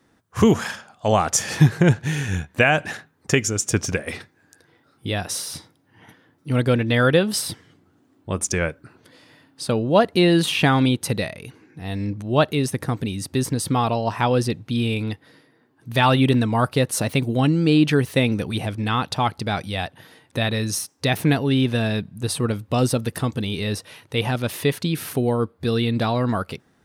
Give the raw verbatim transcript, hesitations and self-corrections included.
Whew, a lot. That takes us to today. Yes. You want to go into narratives? Let's do it. So what is Xiaomi today? And what is the company's business model? How is it being valued in the markets? I think one major thing that we have not talked about yet that is definitely the the sort of buzz of the company is they have a fifty-four billion dollars market